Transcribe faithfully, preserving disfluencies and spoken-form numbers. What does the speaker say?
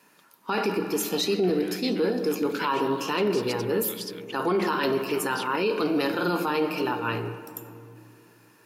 Heute gibt es verschiedene Betriebe des lokalen Kleingewerbes, darunter eine Käserei und mehrere Weinkellereien.